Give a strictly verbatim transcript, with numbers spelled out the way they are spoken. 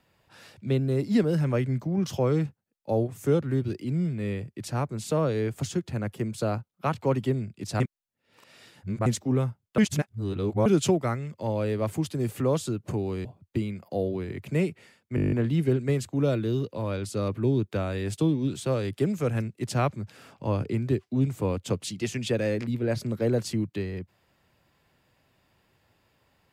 Men øh, i og med, at han var i den gule trøje og førte løbet inden øh, etappen, så øh, forsøgte han at kæmpe sig ret godt igennem etappen. En skulder, der løb to gange og øh, var fuldstændig flosset på øh, ben og øh, knæ, men alligevel med en skulder af led og altså blodet, der øh, stod ud, så øh, gennemførte han etappen og endte uden for top ti. Det synes jeg da alligevel er sådan relativt... Øh,